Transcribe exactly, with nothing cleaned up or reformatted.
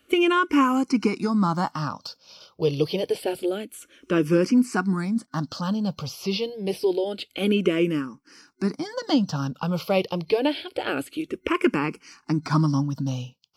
Everything in our power to get your mother out. We're looking at the satellites, diverting submarines, and planning a precision missile launch any day now. But in the meantime, I'm afraid I'm going to have to ask you to pack a bag and come along with me.